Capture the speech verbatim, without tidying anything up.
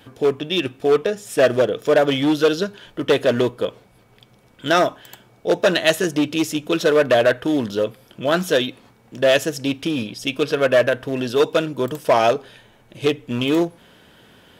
report to the report server for our users to take a look. Now open S S D T S Q L Server Data Tools. Once uh, the S S D T S Q L Server Data Tool is open, go to File, hit New,